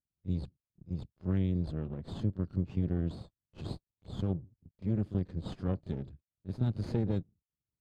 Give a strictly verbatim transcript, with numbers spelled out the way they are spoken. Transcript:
these these brains are like supercomputers, just so beautifully constructed. It's not to say that